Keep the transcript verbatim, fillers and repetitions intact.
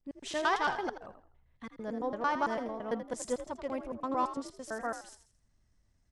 Shiloh, and the Bible with the disappointed wrong first.